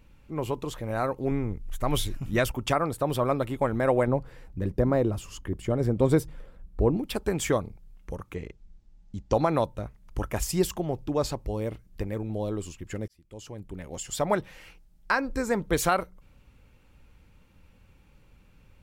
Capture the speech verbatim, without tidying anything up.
nosotros generar un... estamos ya escucharon, estamos hablando aquí con el mero bueno del tema de las suscripciones. Entonces, pon mucha atención porque y toma nota, porque así es como tú vas a poder tener un modelo de suscripción exitoso en tu negocio. Samuel, antes de empezar...